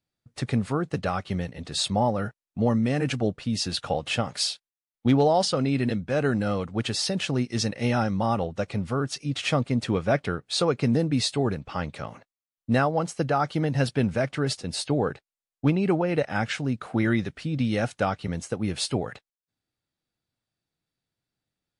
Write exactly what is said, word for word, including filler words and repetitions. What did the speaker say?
to convert the document into smaller, more manageable pieces called chunks. We will also need an embedder node, which essentially is an A I model that converts each chunk into a vector so it can then be stored in Pinecone. Now, once the document has been vectorized and stored, we need a way to actually query the P D F documents that we have stored.